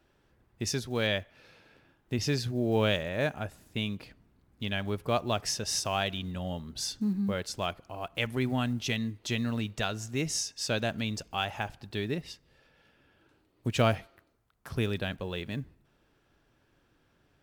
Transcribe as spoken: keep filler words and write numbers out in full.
This is where, this is where I think, you know, we've got like society norms mm-hmm. where it's like, oh, everyone gen- generally does this, so that means I have to do this, which I clearly don't believe in.